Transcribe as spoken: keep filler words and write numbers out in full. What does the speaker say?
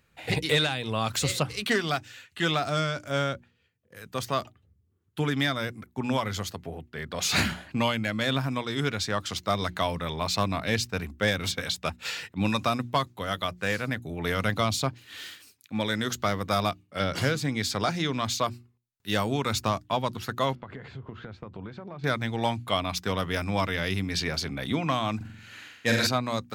Eläinlaaksossa. Kyllä, kyllä. Öö, öö, Tuosta tuli mieleen, kun nuorisosta puhuttiin tuossa noin, ja meillähän oli yhdessä jaksossa tällä kaudella sana Esterin perseestä. Ja mun on tää nyt pakko jakaa teidän ja kuulijoiden kanssa. Mä olin yksi päivä täällä Helsingissä lähijunassa, ja uudesta avatusta kauppakeskuksesta tuli sellaisia niin kuin lonkkaan asti olevia nuoria ihmisiä sinne junaan. Ja ne sanoi, että